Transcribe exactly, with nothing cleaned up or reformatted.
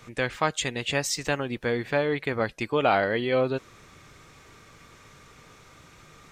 Le interfacce necessitano di periferiche particolari o